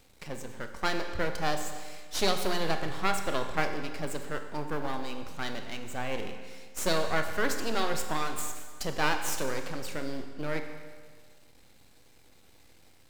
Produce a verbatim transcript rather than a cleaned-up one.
because of her climate protests. She also ended up in hospital partly because of her overwhelming climate anxiety. So our first email response to that story comes from Nori